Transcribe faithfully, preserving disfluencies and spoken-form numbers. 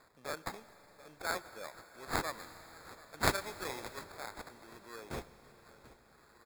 Benton and Doubtdale were summoned, and several days were passed in deliberation.